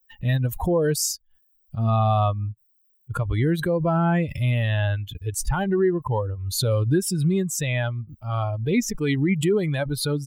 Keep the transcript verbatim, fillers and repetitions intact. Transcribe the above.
And of course, um, a couple years go by, and it's time to re-record them. So this is me and Sam uh, basically redoing the episodes